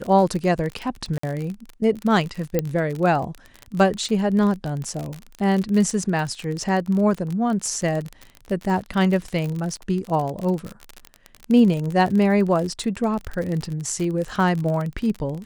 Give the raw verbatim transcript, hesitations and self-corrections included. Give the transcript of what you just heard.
altogether kept Mary, it might have been very well, but she had not done so, and Missus Masters had more than once said that that kind of thing must be all over, meaning that Mary was to drop her intimacy with high-born people